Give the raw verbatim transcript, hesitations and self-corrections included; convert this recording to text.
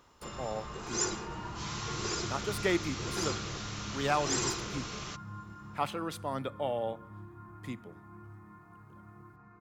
all people. Not just gay people. This is a reality of just the people. How should I respond to all people?